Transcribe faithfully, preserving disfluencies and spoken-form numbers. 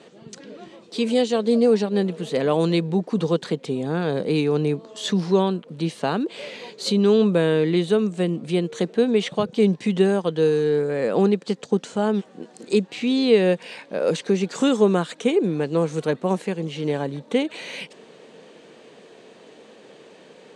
Qui vient jardiner au jardin des Poussées? Alors, on est beaucoup de retraités, hein, et on est souvent des femmes. Sinon, ben, les hommes viennent, viennent très peu, mais je crois qu'il y a une pudeur de... On est peut-être trop de femmes. Et puis, euh, ce que j'ai cru remarquer, mais maintenant je ne voudrais pas en faire une généralité,